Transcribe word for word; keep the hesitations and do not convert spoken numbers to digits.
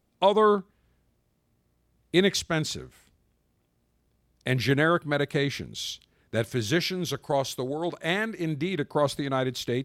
other inexpensive and generic medications that physicians across the world and indeed across the United States